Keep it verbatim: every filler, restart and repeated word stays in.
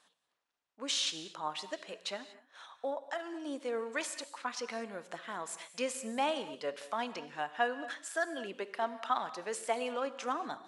Was she part of the picture, or only the aristocratic owner of the house, dismayed at finding her home suddenly become part of a celluloid drama?